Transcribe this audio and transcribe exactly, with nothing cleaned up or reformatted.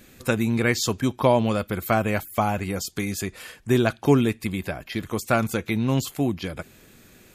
d'ingresso più comoda per fare affari a spese della collettività, circostanza che non sfugge